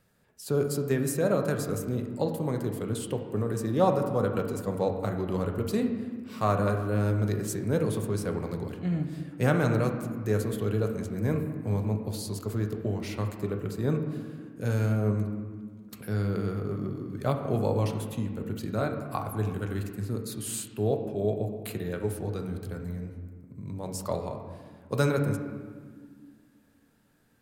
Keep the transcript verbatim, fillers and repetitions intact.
Så, så det vi ser er at helsevesenet i alt for mange tilfeller stopper når de sier ja, dette var epileptisk anfall, ergo du har epilepsi, her er medisiner, og så får vi se hvordan det går. Mm. Jeg mener at det som står i retningslinjen, om at man også skal få vite årsak til epilepsien, øh, øh, ja, og hva, hva slags type epilepsi det er, er veldig, veldig viktig. Så, så stå på og kreve å få den utredningen man skal ha. Og den retningslinjen